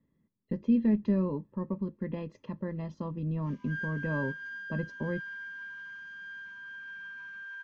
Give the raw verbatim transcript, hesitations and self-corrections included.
Petit Verdot probably predates Cabernet Sauvignon in Bordeaux, but its origins